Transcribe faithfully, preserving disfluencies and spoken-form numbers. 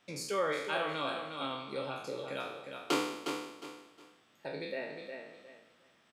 story. I don't know it. Um, you'll have to look it up. Look it up. Have a good day. Have a good day.